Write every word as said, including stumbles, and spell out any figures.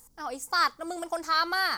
เอาไอ้สัตว์แล้วมึงเป็นคนทำอ่ะ